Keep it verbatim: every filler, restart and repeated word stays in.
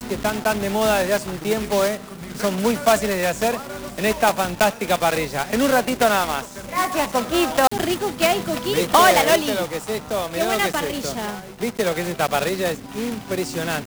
que están tan de moda desde hace un tiempo, ¿eh? Son muy fáciles de hacer en esta fantástica parrilla. En un ratito nada más. Gracias, Coquito. Qué rico que hay, Coquito. Hola, Loli. ¿Viste lo que es esto? Mirá Qué buena lo que parrilla. Es esto. ¿Viste lo que es esta parrilla? Es impresionante.